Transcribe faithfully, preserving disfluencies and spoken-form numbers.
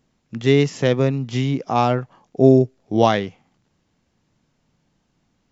J seven G R O Y